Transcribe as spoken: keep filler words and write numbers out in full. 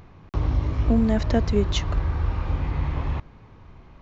умный автоответчик